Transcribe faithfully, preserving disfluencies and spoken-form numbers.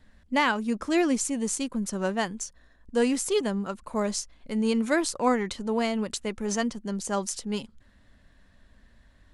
Now you clearly see the sequence of events, though you see them, of course, in the inverse order to the way in which they presented themselves to me.